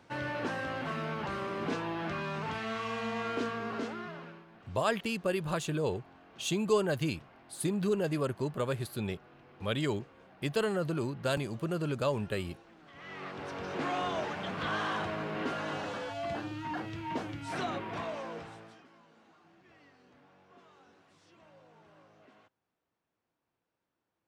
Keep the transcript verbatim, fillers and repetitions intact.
బాల్టీ పరిభాషలో, షింగో నది సింధు నది వరకు ప్రవహిస్తుంది మరియు ఇతర నదులు దాని ఉపనదులుగా ఉంటాయి.